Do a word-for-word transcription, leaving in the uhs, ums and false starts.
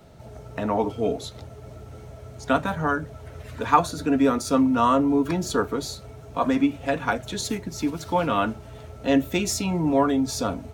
and all the holes. It's not that hard. The house is going to be on some non-moving surface, about maybe head height, just so you can see what's going on, and facing morning sun.